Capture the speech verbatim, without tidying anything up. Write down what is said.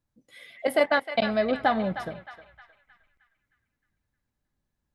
Ese también me gusta mucho.